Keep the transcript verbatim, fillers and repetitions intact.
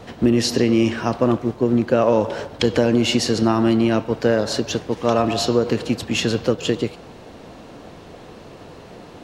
ministryni a pana plukovníka o detailnější seznámení a poté asi předpokládám, že se budete chtít spíše zeptat při těch